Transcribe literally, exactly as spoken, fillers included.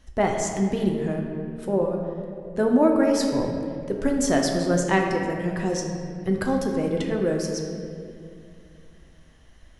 Bess and beating her, for, though more graceful, the princess was less active than her cousin, and cultivated her roses